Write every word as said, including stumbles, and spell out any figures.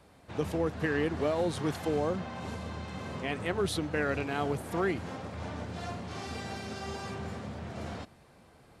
The fourth period, Wells with four, and Emerson Beretta now with three.